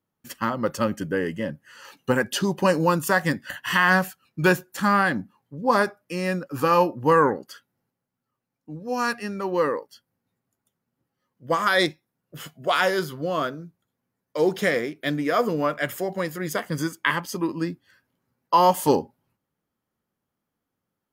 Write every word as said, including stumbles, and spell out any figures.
tied my tongue today again. But at two point one seconds, half the time. What in the world? What in the world? Why, why is one okay and the other one at four point three seconds is absolutely awful?